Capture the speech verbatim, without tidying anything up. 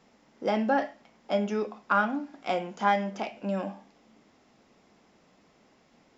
Lambert Andrew Ang and Tan Teck Neo